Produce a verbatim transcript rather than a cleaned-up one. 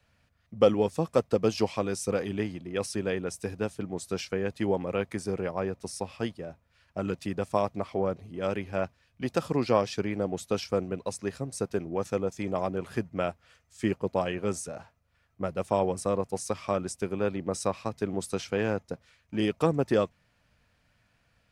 بل وفاق التبجح الإسرائيلي ليصل إلى استهداف المستشفيات ومراكز الرعاية الصحية التي دفعت نحو انهيارها لتخرج عشرين مستشفى من أصل خمسة وثلاثين عن الخدمة في قطاع غزة، ما دفع وزارة الصحة لاستغلال مساحات المستشفيات لإقامة